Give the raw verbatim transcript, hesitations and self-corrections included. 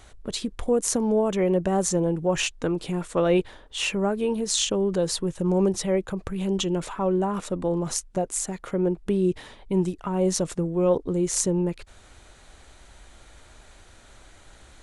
but he poured some water in a basin and washed them carefully, shrugging his shoulders with a momentary comprehension of how laughable must that sacrament be in the eyes of the worldly Sim Mac.